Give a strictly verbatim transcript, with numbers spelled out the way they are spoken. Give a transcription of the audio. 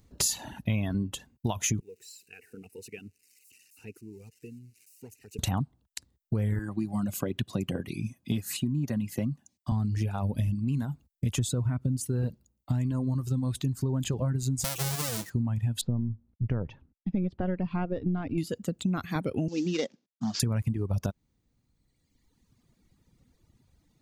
And Lakshu looks at her knuckles again. I grew up in rough parts of town, where we weren't afraid to play dirty. If you need anything on Zhao and Mina, it just so happens that I know one of the most influential artisans out of the way who might have some dirt. I think it's better to have it and not use it than to not have it when we need it. I'll see what I can do about that.